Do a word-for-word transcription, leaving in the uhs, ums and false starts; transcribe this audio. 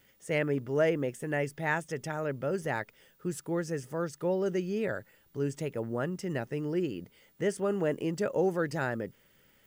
Sammy Blais makes a nice pass to Tyler Bozak, who scores his first goal of the year. Blues take a one to nothing lead. This one went into overtime.